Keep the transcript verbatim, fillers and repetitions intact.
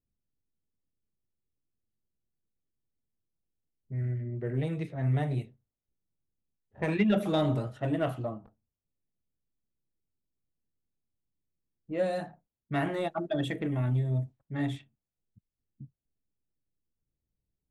مم، برلين دي في ألمانيا. خلينا في لندن، خلينا في لندن. ياه، مع ان هي عامله مشاكل مع نيويورك. ماشي.